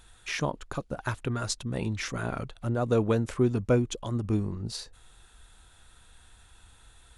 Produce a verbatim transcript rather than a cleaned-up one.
Shot cut the aftermast main shroud. Another went through the boat on the booms.